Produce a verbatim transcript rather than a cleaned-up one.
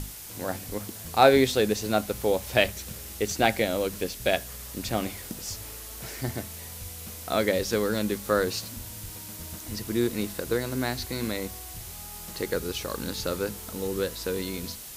Right. Obviously, this is not the full effect. It's not going to look this bad. I'm telling you this. Okay, so what we're going to do first is if we do any feathering on the mask, you may take out the sharpness of it a little bit so you can